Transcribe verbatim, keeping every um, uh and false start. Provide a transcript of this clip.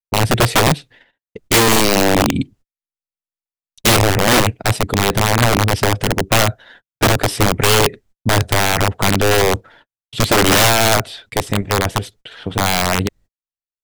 las situaciones y, y es normal, así como yo también algunas veces va a estar ocupada, pero que siempre va a estar buscando su seguridad, que siempre va a ser, o sea,